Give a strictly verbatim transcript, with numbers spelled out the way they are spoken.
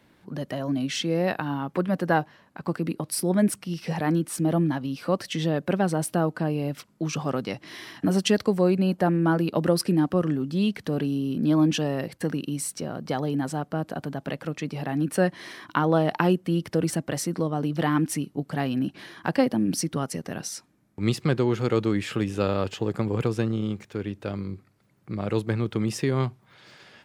detailnejšie a poďme teda ako keby od slovenských hraníc smerom na východ, čiže prvá zastávka je v Užhorode. Na začiatku vojny tam mali obrovský nápor ľudí, ktorí nielenže chceli ísť ďalej na západ a teda prekročiť hranice, ale aj tí, ktorí sa presídlovali v rámci Ukrajiny. Aká je tam situácia teraz? My sme do Užhorodu išli za človekom v ohrození, ktorý tam má rozbehnutú misiu.